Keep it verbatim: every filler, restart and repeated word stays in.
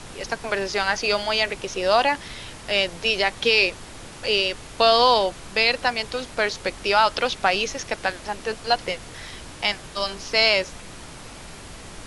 esta conversación ha sido muy enriquecedora, eh, ya que eh, puedo ver también tu perspectiva a otros países que tal vez antes la tenían. Entonces